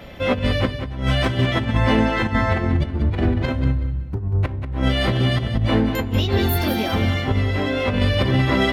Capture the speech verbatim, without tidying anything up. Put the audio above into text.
Greenwin Studio.